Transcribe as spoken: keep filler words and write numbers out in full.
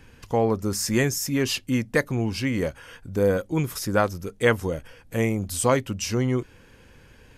Escola de Ciências e Tecnologia da Universidade de Évora, em dezoito de junho.